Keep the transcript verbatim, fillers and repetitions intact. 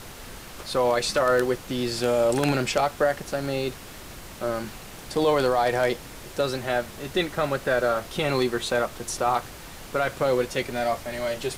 So I started with these uh, aluminum shock brackets I made um, to lower the ride height. It doesn't have, it didn't come with that uh, cantilever setup that's stock, but I probably would have taken that off anyway. Just